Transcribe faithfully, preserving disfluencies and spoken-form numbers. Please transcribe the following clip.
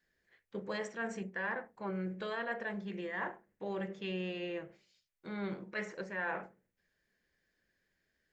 Tú puedes transitar con toda la tranquilidad porque, mm, pues, o sea,